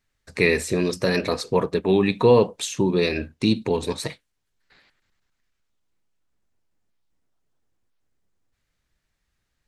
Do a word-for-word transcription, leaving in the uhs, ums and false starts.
Que si uno está en transporte público, suben tipos, no sé.